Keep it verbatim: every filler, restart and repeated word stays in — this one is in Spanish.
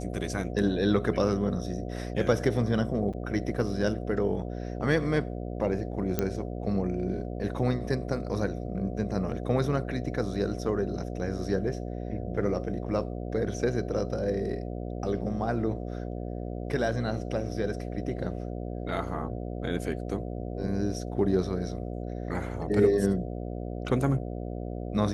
interesante. El, el, lo que pasa es bueno, sí, sí. Me parece que funciona como crítica social, pero a mí me parece curioso eso, como el, el cómo intentan, o sea, el, no intentan, no, el cómo es una crítica social sobre las clases sociales, pero la película per se se trata de algo malo que le hacen a las clases sociales que critican. Ajá, en efecto. Es curioso eso. Ajá, pero... Eh, Cuéntame.